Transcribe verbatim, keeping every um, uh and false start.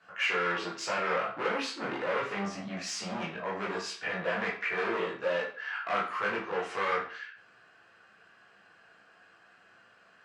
structures, et cetera. What are some of the other things that you've seen over this pandemic period that are critical for